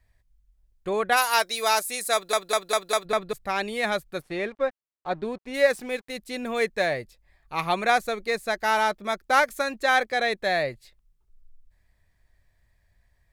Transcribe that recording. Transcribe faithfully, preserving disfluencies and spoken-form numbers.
टोडा आदिवासी शब्द स्थानीय हस्तशिल्प अद्वितीय स्मृति चिह्न होइत अछि आ हमरा सभकेँ सकारात्मकताक सञ्चार करैत अछि।